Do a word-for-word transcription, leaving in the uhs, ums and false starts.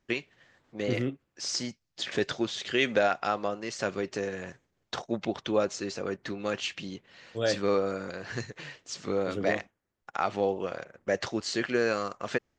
Mais Mhm. si tu le fais trop sucré, ben, à un moment donné, ça va être euh, trop pour toi, tu sais, ça va être too much, puis tu vas, Ouais, euh, tu vas je ben, vois. avoir euh, ben, trop de sucre, là. En, en fait,